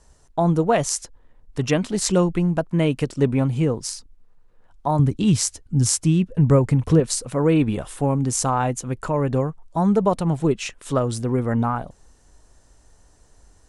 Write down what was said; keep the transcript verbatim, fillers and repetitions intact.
On the west, the gently sloping but naked Libyan hills. On the east, the steep and broken cliffs of Arabia form the sides of a corridor on the bottom of which flows the river Nile.